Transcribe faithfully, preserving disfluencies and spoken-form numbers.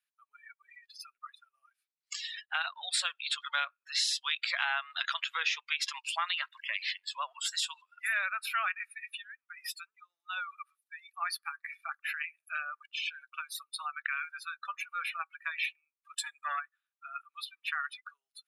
but we're, we're here to celebrate her life. Uh, also, you talked about this week um, a controversial Beeston planning application as well. What's this all about? Yeah, that's right. If, if you're in Beeston, you'll know of the ice pack factory, uh, which uh, closed some time ago. There's a controversial application put in by uh, a Muslim charity called